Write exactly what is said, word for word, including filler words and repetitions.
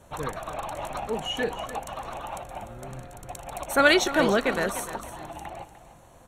There. Oh shit. Somebody should come look at this.